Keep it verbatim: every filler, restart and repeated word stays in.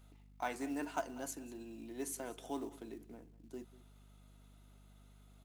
عايزين نلحق الناس اللي اللي لسه هيدخلوا في الإدمان دي.